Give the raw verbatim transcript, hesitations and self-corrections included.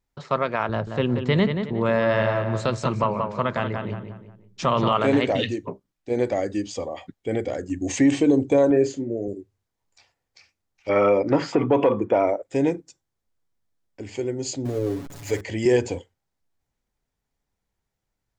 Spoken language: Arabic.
اتفرج على فيلم تينت ومسلسل باور، اتفرج على الاثنين ان شاء الله على تنت نهاية عجيب. الاسبوع. تنت عجيب صراحة، تنت عجيب. وفي فيلم تاني اسمه آه نفس البطل بتاع تنت. الفيلم اسمه ذا كرييتر.